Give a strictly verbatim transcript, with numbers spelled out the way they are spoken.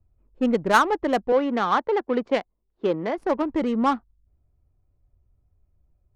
எங்க கிராமத்துல போய் நான் ஆத்துல குளிச்சேன். என்ன சுகம் தெரியுமா?